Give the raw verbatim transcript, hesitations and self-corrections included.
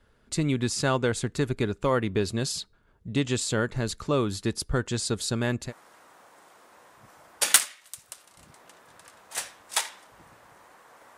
continue to sell their certificate authority business. DigiCert has closed its purchase of Symantec.